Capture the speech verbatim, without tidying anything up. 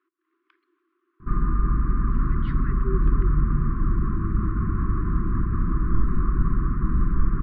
Не хочу эту игру.